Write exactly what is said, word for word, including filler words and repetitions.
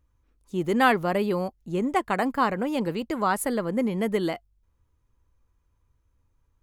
இதுநாள் வரையும் எந்த கடன்காரனும் எங்க வீட்டு வாசல்ல வந்து நின்னது இல்ல.